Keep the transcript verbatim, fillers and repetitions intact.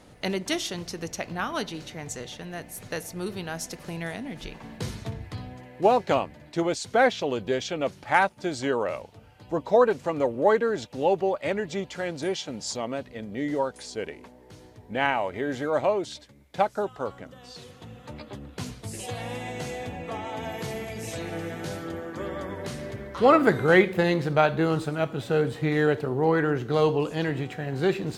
in addition to the technology transition that's, that's moving us to cleaner energy. Welcome to a special edition of Path to Zero, recorded from the Reuters Global Energy Transition Summit in New York City. Now, here's your host, Tucker Perkins. One of the great things about doing some episodes here at the Reuters Global Energy Transition